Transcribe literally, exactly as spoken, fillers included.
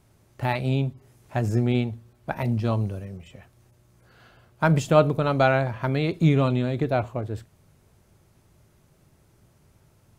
تعیین، تضمین و انجام داده میشه. من پیشنهاد میکنم برای همه ایرانیایی که در خارج از